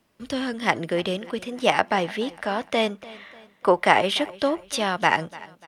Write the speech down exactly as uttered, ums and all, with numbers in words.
Chúng tôi hân hạnh gửi đến quý thính giả bài viết có tên Củ cải rất tốt cho bạn.